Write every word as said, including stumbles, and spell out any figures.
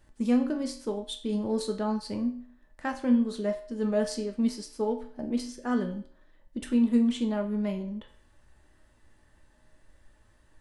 The younger Miss Thorpes being also dancing, Catherine was left to the mercy of Missus Thorpe and Missus Allen, between whom she now remained.